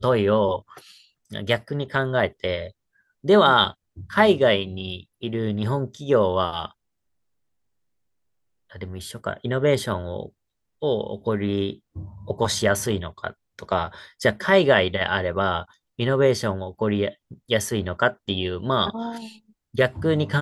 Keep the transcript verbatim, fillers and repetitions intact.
問いを逆に考えて、では、海外にいる日本企業は、あでも一緒か、イノベーションを、を起こり、起こしやすいのかとか、じゃあ海外であれば、イノベーションを起こりやすいのかっていう、まあ、逆に考